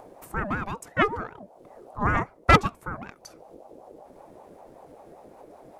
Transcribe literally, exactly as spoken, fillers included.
format it online, or budget format.